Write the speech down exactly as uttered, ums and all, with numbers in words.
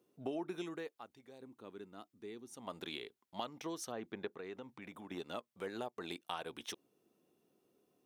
ബോർഡുകളുടെ അധികാരം കവരുന്ന ദേവസ്വം മന്ത്രിയെ മൺട്രോ സാഹിബിന്റെ പ്രേതം പിടികൂടിയെന്ന് വെള്ളാപ്പള്ളി ആരോപിച്ചു.